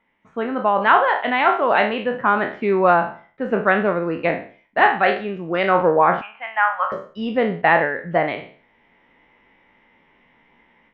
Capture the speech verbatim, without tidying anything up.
slinging the ball. Now that, and I also, I made this comment to, uh, to some friends over the weekend. That Vikings win over Washington now looks even better than it